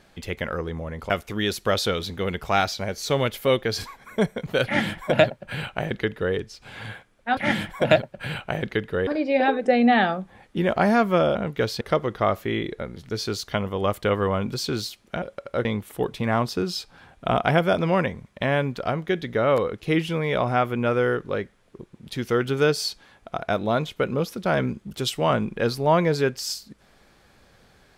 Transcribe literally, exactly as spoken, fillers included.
You take an early morning class, have three espressos and go into class, and I had so much focus that I had good grades. I had good grades. How many do you have a day now? You know, I have a, I'm guessing, a cup of coffee. Uh, this is kind of a leftover one. This is, uh, I think, fourteen ounces. Uh, I have that in the morning, and I'm good to go. Occasionally, I'll have another, like, two-thirds of this uh, at lunch, but most of the time, just one. As long as it's